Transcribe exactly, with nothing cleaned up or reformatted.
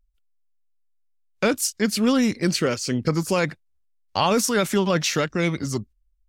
It's it's really interesting because it's like, honestly, I feel like Shrek Raven is a